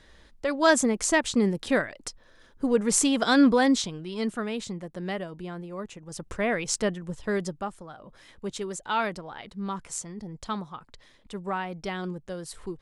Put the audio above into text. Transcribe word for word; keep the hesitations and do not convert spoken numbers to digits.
There was an exception in the curate, who would receive unblenching the information that the meadow beyond the orchard was a prairie studded with herds of buffalo, which it was our delight, moccasined and tomahawked, to ride down with those who